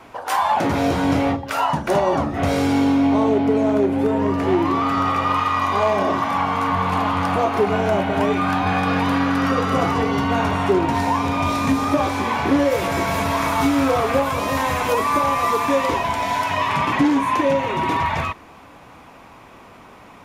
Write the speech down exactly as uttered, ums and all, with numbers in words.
Oh, bloody Frankie. Oh, fucking hell, mate. You fucking bastard. You fucking prick. You are one hell of a son of a bitch. You stink.